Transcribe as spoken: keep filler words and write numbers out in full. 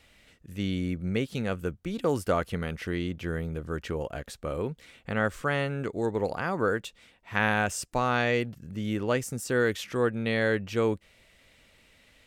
the making of the Beatles documentary during the Virtual Expo, and our friend Orbital Albert has spied the licensor extraordinaire Joe